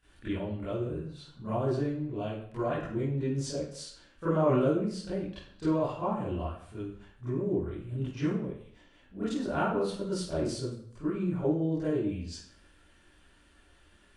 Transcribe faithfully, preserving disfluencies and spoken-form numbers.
Beyond others, rising like bright-winged insects from our lowly state to a higher life of glory and joy, which is ours for the space of three whole days.